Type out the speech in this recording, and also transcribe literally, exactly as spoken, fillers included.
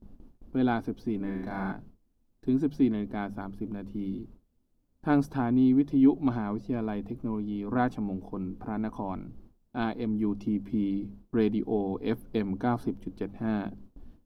เวลา สิบสี่นาฬิกา ถึง สิบสี่นาฬิกาสามสิบนาที ทางสถานีวิทยุมหาวิทยาลัยเทคโนโลยีราชมงคลพระนคร อาร์ เอ็ม ยู ที พี Radio เอฟ เอ็ม เก้าสิบจุดเจ็ดห้า